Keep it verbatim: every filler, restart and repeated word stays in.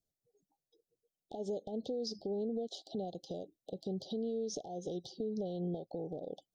As it enters Greenwich, Connecticut, it continues as a two-lane local road.